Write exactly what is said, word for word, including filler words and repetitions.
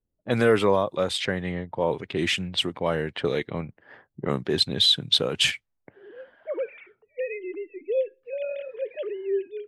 And there's a lot less training and qualifications required to like own your own business and such.